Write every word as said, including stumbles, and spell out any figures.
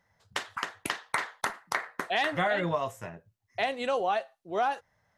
And very and, well said. And you know what? We're at